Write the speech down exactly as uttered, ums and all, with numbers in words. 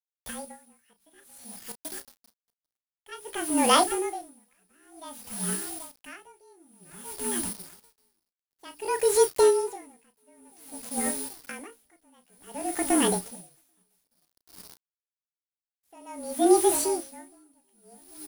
数々のライトノベルのカバーイラストやカードゲームに生まれ変わり、ひゃくろくじゅってん以上の活動の軌跡を余すことなくたどることができる。そのみずみずしい表現力に